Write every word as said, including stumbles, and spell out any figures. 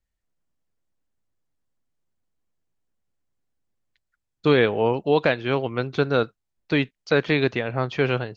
对，我我感觉我们真的对在这个点上确实很